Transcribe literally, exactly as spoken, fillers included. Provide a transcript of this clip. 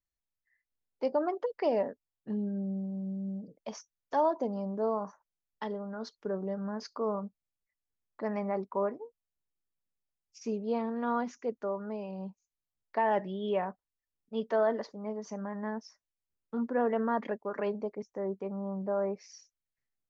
Te comento que mm, he estado teniendo algunos problemas con, con el alcohol. Si bien no es que tome cada día ni todos los fines de semana, un problema recurrente que estoy teniendo es